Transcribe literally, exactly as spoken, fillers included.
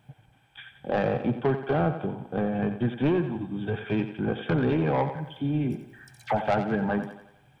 É, e, portanto, é, desvendo os efeitos dessa lei, é óbvio que, para fazer mais